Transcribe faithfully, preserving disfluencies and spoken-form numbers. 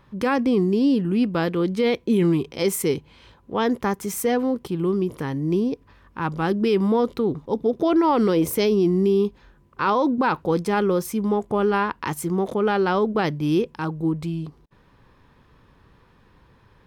Garden ní ìlú Ìbàdàn jẹ́ ìrìn ẹsẹ̀ one hundred thirty seven kìlómítà ní àbágbé mọ́tò. Òpópónà ọ̀nà Ìṣẹ́yìn ni a ó gbà kọjá lọ sí Mọ́kọ́lá àti Mọ́kọ́lá la ó gbà dé Àgòdì.